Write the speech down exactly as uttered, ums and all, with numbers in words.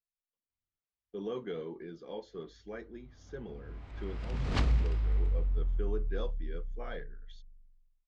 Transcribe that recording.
The logo is also slightly similar to an alternate logo of the Philadelphia Flyers.